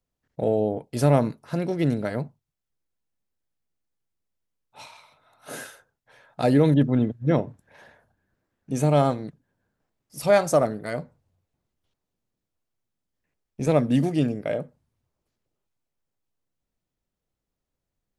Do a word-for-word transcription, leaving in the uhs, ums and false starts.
어, 이 사람 한국인인가요? 아, 이런 기분이군요. 이 사람 서양 사람인가요? 이 사람 미국인인가요?